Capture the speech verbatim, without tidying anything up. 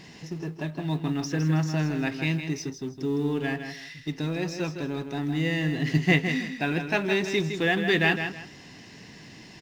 se trata como conocer más a la gente, su cultura y todo eso, pero también, tal vez, tal vez si fuera en verano,